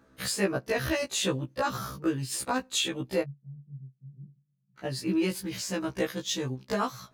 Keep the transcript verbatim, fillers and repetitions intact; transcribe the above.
מכסה מתכת שרותח ברצפת שירותי. אז אם יש מכסה מתכת שרותח,